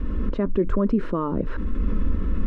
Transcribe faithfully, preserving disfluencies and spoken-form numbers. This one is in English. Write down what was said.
Chapter twenty-five.